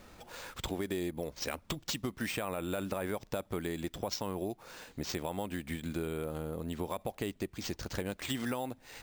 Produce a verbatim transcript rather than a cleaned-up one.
Vous trouvez des... Bon, c'est un tout petit peu plus cher, là, là le driver tape les, les trois cents euros, mais c'est vraiment du, du de, euh, au niveau rapport qualité-prix, c'est très très bien. Cleveland,